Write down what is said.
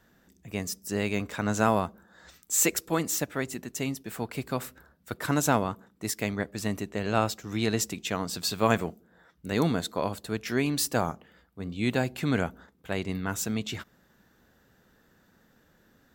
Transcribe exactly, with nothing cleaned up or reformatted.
against Seigen Kanazawa. Six points separated the teams before kickoff. For Kanazawa, this game represented their last realistic chance of survival. They almost got off to a dream start when Yudai Kimura played in Masamichi